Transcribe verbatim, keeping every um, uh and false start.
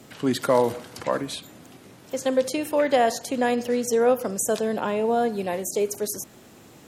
Please call parties. Case number two four dash two nine three zero from Southern Iowa, United States versus